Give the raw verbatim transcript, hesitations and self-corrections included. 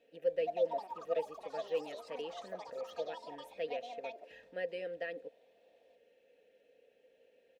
и водоемов и выразить уважение старейшинам прошлого и настоящего. Мы отдаем дань